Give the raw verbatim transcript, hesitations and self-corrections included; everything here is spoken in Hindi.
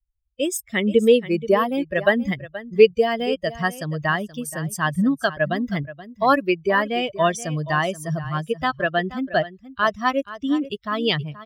इस खंड में विद्यालय प्रबंधन, विद्यालय तथा समुदाय के संसाधनों का प्रबंधन और विद्यालय और समुदाय सहभागिता प्रबंधन पर आधारित तीन इकाइयां हैं।